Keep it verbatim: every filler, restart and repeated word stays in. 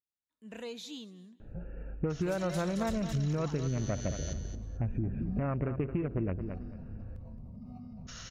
Regín. Los ciudadanos alemanes no tenían pasaporte. Así es, estaban protegidos por la ley.